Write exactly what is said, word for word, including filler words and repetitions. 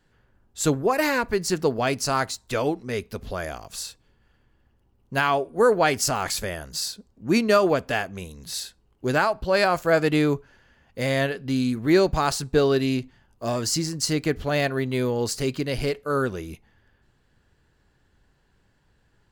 So what happens if the White Sox don't make the playoffs? Now, we're White Sox fans. We know what that means. Without playoff revenue and the real possibility of season ticket plan renewals taking a hit early,